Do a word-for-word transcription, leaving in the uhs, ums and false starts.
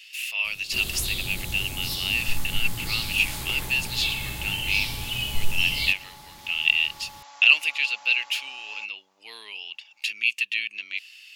far the toughest thing I've ever done in my life, and I promise you my business has worked on me more than I've ever worked on it. I don't think there's a better tool in the world to meet the dude in the mirror.